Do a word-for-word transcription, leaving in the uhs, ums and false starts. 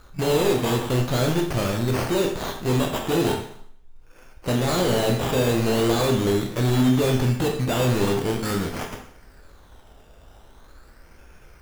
Moreover, from time to time the slopes were much greater. The naiad sang more loudly, and we began to dip downward in earnest.